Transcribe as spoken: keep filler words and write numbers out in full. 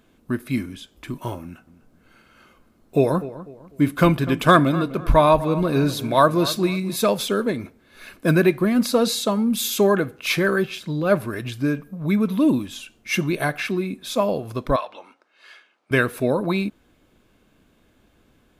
refuse to own. Or, we've come to determine that the problem is marvelously self-serving, and that it grants us some sort of cherished leverage that we would lose should we actually solve the problem. Therefore, we